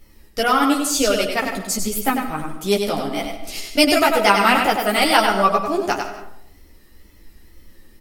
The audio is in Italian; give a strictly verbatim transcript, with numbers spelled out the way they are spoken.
Elettronici o le cartucce di stampanti e toner. Bentrovate da Marta Zanella a una nuova puntata.